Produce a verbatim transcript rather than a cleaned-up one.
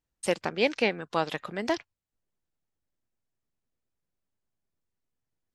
Ser también que me puedas recomendar.